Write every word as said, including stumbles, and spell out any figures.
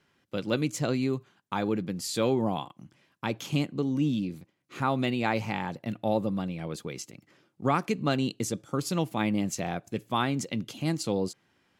But let me tell you, I would have been so wrong. I can't believe how many I had and all the money I was wasting. Rocket Money is a personal finance app that finds and cancels